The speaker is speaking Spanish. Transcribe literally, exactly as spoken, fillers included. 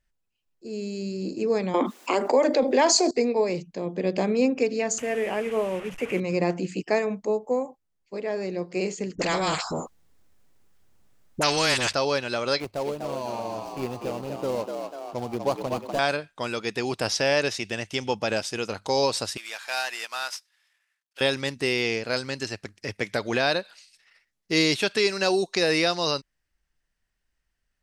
Y, y bueno, a corto plazo tengo esto, pero también quería hacer algo, viste, que me gratificara un poco fuera de lo que es el trabajo. Está bueno, está bueno. La verdad que está bueno, sí, en este momento, como que puedas conectar con lo que te gusta hacer, si tenés tiempo para hacer otras cosas y viajar y demás. Realmente, realmente es espe- espectacular. Eh, yo estoy en una búsqueda, digamos,